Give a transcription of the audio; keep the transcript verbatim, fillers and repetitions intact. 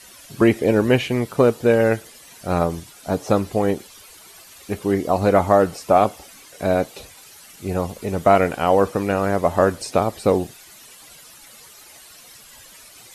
brief intermission clip there. Um, at some point, if we, I'll hit a hard stop at, you know, in about an hour from now, I have a hard stop. So